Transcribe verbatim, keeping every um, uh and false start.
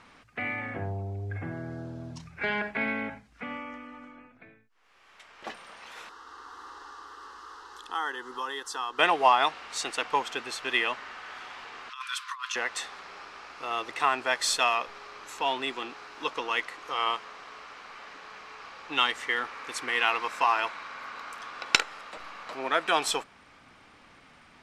Alright everybody, it's uh, been a while since I posted this video on this project, uh, the Convex uh, Fallen Evelyn look-alike uh, knife here that's made out of a file. And what I've done so